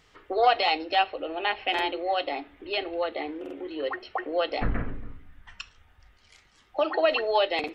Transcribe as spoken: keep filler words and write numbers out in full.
woodani jafoɗon wona fenade woodani mbiyan woodani min ɓuri yodde woodani holko waɗi woodani